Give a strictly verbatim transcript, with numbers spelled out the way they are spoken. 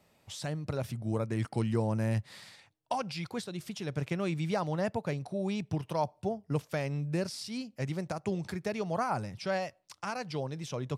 sempre la figura del coglione. Oggi questo è difficile perché noi viviamo un'epoca in cui purtroppo l'offendersi è diventato un criterio morale, cioè ha ragione di solito